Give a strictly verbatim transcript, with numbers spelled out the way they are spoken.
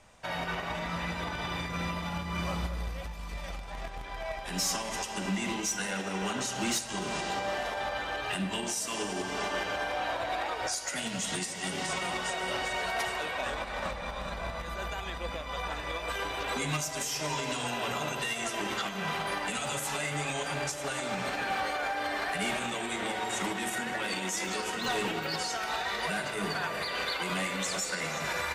And soft the needles there where once we stood, and both so strangely still. We must have surely known what other days would come, in other flaming autumn's flame. And even though we walk through different ways and different hills, that hill remains the same.